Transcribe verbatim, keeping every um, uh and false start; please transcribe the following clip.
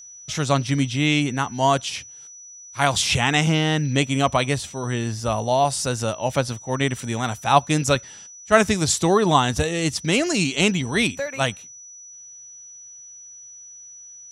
pressures on Jimmy G, not much. Kyle Shanahan making up, I guess, for his uh, loss as an offensive coordinator for the Atlanta Falcons. Like, I'm trying to think of the storylines. It's mainly Andy Reid. thirty Like,